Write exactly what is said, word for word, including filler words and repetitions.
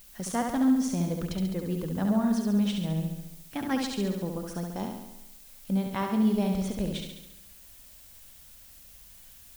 I sat down on the sand and pretended to read the Memoirs of a Missionary. Aunt likes cheerful books like that, in an agony of anticipation.